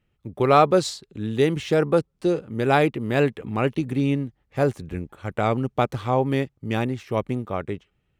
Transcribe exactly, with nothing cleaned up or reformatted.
گُلابس لیٚنٛبۍ شربت تہٕ مٮ۪لایٹ millet multi گرٛین health drink ہٹاونہٕ پتہٕ ہاو مےٚ میانہِ شاپنگ کارٹٕچ